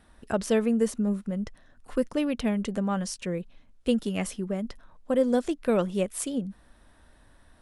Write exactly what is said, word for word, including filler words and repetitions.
Observing this movement, quickly returned to the monastery, thinking as he went what a lovely girl he had seen.